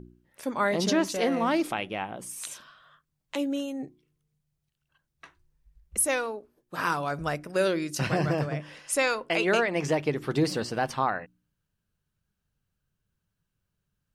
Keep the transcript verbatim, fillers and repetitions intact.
From R H O J. And just in life, I guess. I mean, so, wow, I'm like, literally, you took my breath away. So, and I, you're I, an executive producer, so that's hard.